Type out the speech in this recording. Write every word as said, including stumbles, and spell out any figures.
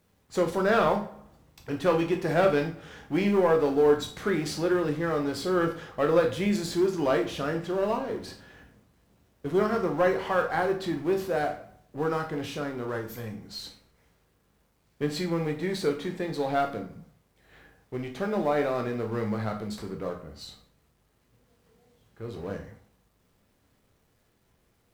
So for now, until we get to heaven, we who are the Lord's priests, literally here on this earth, are to let Jesus, who is the light, shine through our lives. If we don't have the right heart attitude with that, we're not going to shine the right things. And see, when we do so, two things will happen. When you turn the light on in the room, what happens to the darkness? It goes away.